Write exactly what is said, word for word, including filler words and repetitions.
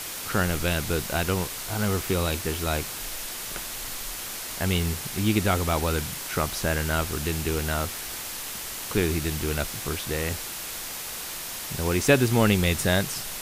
current event, but I don't, I never feel like there's like, I mean, you could talk about whether Trump said enough or didn't do enough. Clearly he didn't do enough the first day. Now, what he said this morning made sense.